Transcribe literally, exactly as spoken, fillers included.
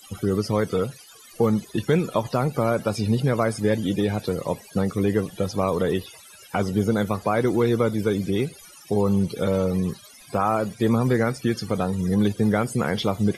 Früher bis heute. Und ich bin auch dankbar, dass ich nicht mehr weiß, wer die Idee hatte, ob mein Kollege das war oder ich. Also wir sind einfach beide Urheber dieser Idee und ähm, da dem haben wir ganz viel zu verdanken, nämlich dem ganzen Einschlafen mit